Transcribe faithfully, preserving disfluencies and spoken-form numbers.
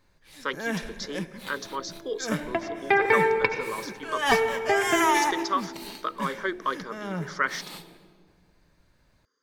Thank you to the team and to my support circle for all the help over the last few months. It's been tough, but I hope I can be refreshed